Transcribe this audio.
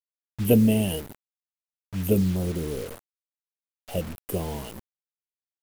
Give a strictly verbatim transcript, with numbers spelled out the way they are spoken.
The man, the murderer, had gone.